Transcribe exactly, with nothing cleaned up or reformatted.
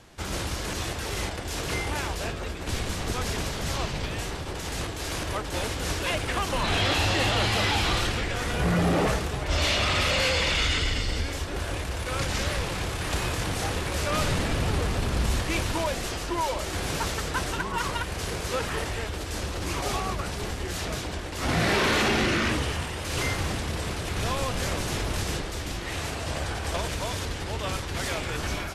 Wow, that thing is fucking tough, man. Our both are hey, come on! Decoy destroyed! Look, no, no. Oh, oh, hold on. I got this.